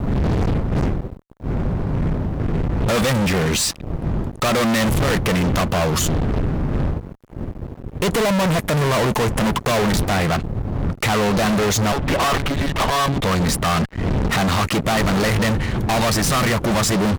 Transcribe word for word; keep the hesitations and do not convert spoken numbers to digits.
Avengers. Kadonneen Firkenin tapaus. Etelä-Manhattanilla oli koittanut kaunis päivä. Carol Danvers nautti arkisista aamutoimistaan. Hän haki päivän lehden, avasi sarjakuvasivun